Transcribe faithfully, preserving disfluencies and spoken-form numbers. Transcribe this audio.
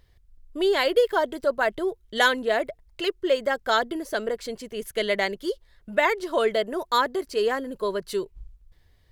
మీ ID కార్డుతో పాటు, lanyard, clip లేదా కార్డును సంరక్షించి తీసుకెళ్లడానికి బ్యాడ్జ్ హోల్డర్ను ఆర్డర్ చేయాలనుకోవచ్చు.